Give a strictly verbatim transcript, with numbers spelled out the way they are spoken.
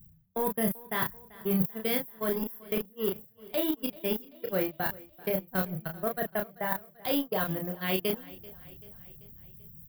Augusta, insurance policy ꯑꯩꯒꯤ ꯆꯍꯤꯒꯤ ꯑꯣꯏꯕ ꯁꯦꯟꯐꯝ ꯐꯪꯕ ꯃꯇꯝꯗ ꯑꯩ ꯌꯥꯝꯅ ꯅꯨꯡꯉꯥꯏꯒꯅꯤ꯫